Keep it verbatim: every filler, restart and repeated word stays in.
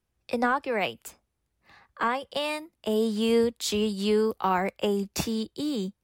inaugurate, I N A U G U R A T E